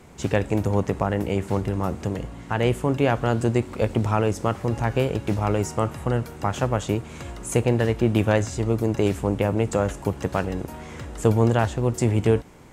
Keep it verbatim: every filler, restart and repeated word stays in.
শিকার কিন্তু হতে পারেন এই ফোনটির মাধ্যমে। আর এই ফোনটি আপনার যদি একটি ভালো স্মার্টফোন থাকে, একটি ভালো স্মার্টফোনের পাশাপাশি সেকেন্ডারি একটি ডিভাইস হিসেবেও কিন্তু এই ফোনটি আপনি চয়েস করতে পারেন। সো বন্ধুরা, আশা করছি ভিডিও